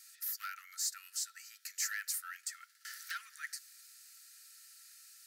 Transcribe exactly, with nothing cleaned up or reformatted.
flat on the stove so the heat can transfer into it. Now I'd like to...